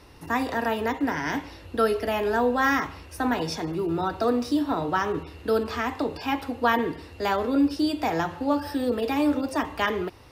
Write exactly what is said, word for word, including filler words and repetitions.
ไส้อะไรนักหนาโดยแกรนเล่าว่าสมัยฉันอยู่ม.ต้นที่หอวังโดนท้าตบแทบทุกวันแล้วรุ่นพี่แต่ละพวกคือไม่ได้รู้จักกัน